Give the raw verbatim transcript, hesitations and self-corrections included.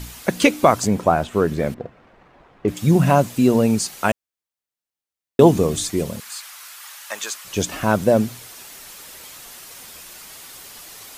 A kickboxing class, for example. If you have feelings, I feel those feelings and just, just have them.